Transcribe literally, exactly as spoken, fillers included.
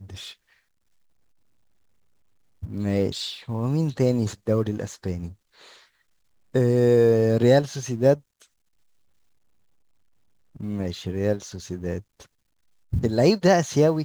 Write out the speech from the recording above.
ماشي. ماشي، هو مين تاني في الدوري الاسباني؟ آه ريال سوسيداد. ماشي، ريال سوسيداد. اللعيب ده اسيوي.